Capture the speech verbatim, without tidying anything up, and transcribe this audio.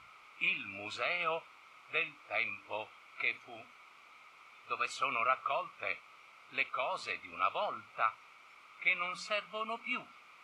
il museo del tempo che fu, dove sono raccolte le cose di una volta che non servono più